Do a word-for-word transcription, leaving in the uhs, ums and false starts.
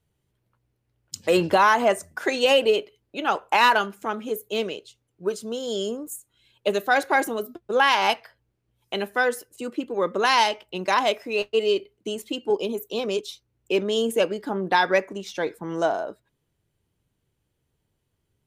And God has created, you know, Adam from his image, which means if the first person was black and the first few people were black and God had created these people in his image, it means that we come directly straight from love.